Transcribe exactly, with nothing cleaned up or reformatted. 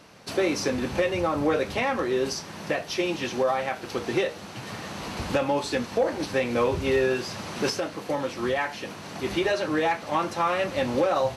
face, and depending on where the camera is, that changes where I have to put the hit. The most important thing though is the stunt performer's reaction. If he doesn't react on time and well,